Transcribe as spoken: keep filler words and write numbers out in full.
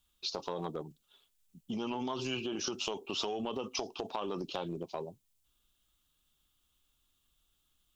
işte falan adamın. İnanılmaz yüzdeli şut soktu. Savunmada çok toparladı kendini falan.